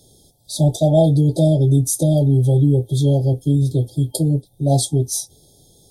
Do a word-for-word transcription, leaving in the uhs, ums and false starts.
Son travail d'auteur et d'éditeur lui valut à plusieurs reprises le prix Kurd Laßwitz.